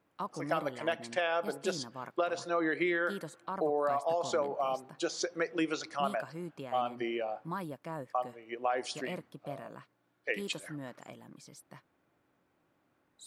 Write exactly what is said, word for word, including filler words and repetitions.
So kind of a connect tab and just let us know you're here, or uh, also um, just leave us a comment on the, uh, on the live stream uh, page there.